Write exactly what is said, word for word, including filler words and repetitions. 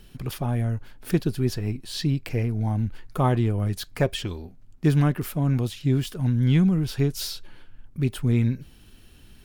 amplifier fitted with a C K one cardioid capsule. This microphone was used on numerous hits between